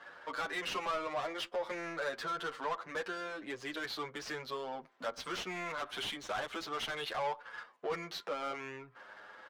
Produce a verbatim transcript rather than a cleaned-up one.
Gerade eben schon mal nochmal angesprochen, Alternative Rock, Metal, ihr seht euch so ein bisschen so dazwischen, habt verschiedenste Einflüsse wahrscheinlich auch und ähm,